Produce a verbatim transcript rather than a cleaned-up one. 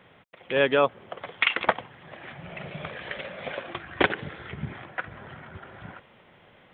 Yeah, go.